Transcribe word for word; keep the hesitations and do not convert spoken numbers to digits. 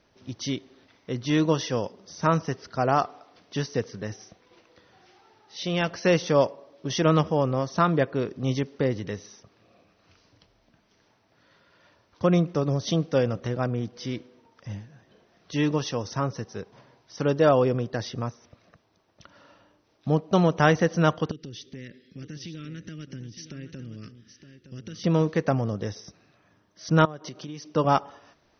いち、じゅうご章さん節からじゅっ節です。新約聖書後ろの方のさんびゃくにじゅうページです。コリントの信徒への手紙いち、じゅうご章さん節、それではお読みいたします。最も大切なこととして私があなた方に伝えたのは私も受けたものです。すなわちキリストが